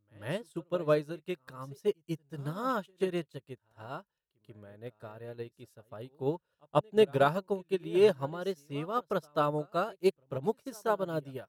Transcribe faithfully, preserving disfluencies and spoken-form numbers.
मैं सुपरवाइज़र के काम से इतना आश्चर्यचकित था कि मैंने कार्यालय की सफाई को अपने ग्राहकों के लिए हमारे सेवा प्रस्तावों का एक प्रमुख हिस्सा बना दिया।